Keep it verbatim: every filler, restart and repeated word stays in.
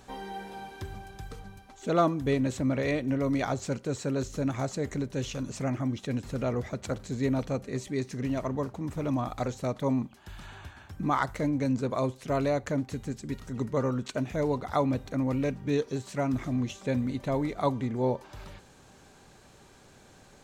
سلام بين سمرئ نلومي عشرة سلسة حاسة كلتشن إسران حموشتن استدارو حتى زيناتات اس بي اس تقرين يقربوا لكم فلما أرستاتهم مع كان جنزب أستراليا كم تتثبت كجبروا لتنحى وقعومة انولد بإسران حموشتن مئتاوي أو ديلو